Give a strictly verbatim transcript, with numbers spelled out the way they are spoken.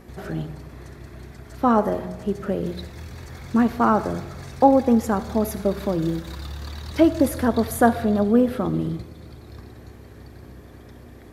Father, he prayed, my Father, all things are possible for you. Take this cup of suffering away from me.